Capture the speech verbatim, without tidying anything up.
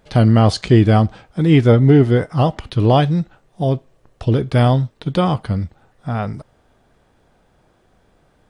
turn mouse key down and either move it up to lighten or pull it down to darken. And